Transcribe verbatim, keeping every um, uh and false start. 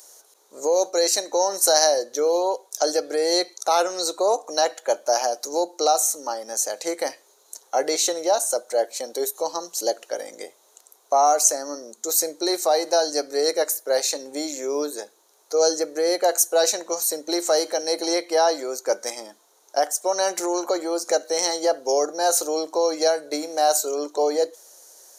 वो ऑपरेशन कौन सा है जो अलजेब्रिक टर्म्स को कनेक्ट करता है, तो वो प्लस माइनस है, ठीक है, एडिशन या सब्ट्रैक्शन, तो इसको हम सिलेक्ट करेंगे। Part seven, to simplify the algebraic expression we use, तो अलजेब्रिक एक्सप्रेशन को सिंप्लीफाई करने के लिए क्या यूज़ करते हैं, एक्सपोनेंट रूल को यूज़ करते हैं या बोर्ड मैस रूल को या डी मैस रूल को या